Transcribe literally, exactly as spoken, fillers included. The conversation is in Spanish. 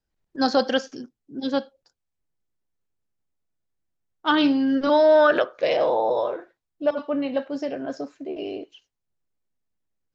Nosotros, nosotros, ay, no, lo peor. Lo, pone- lo pusieron a sufrir.